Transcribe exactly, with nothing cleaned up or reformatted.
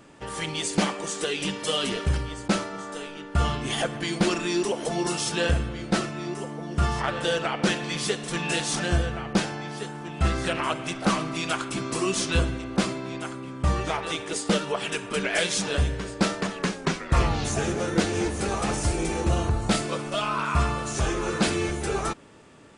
فين يسمعكوا ستايل ضايق يحب يوري روحه رجلان عدان عباد لي جات في اللجنة كان عديت عندي نحكي برجلة نعطيك اسطل واحلب بالعجلة زي ما الريف العصيلة